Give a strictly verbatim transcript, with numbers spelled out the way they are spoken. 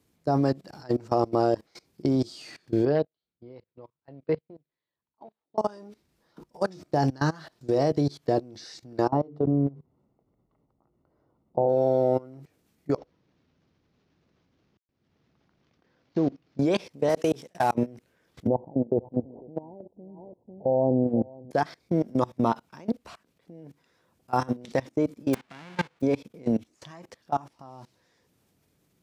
damit einfach mal. Ich werde hier noch ein bisschen aufräumen und danach werde ich dann schneiden und ja. So, jetzt werde ich ähm, noch ein bisschen schneiden und Sachen nochmal einpacken. Ähm, das seht ihr jetzt in Zeitraffer.